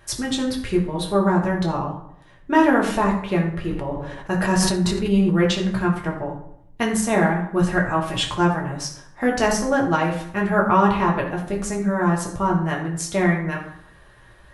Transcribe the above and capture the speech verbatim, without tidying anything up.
Smitchen's pupils were rather dull, matter-of-fact young people accustomed to being rich and comfortable, and Sarah, with her elfish cleverness, her desolate life, and her odd habit of fixing her eyes upon them and staring them,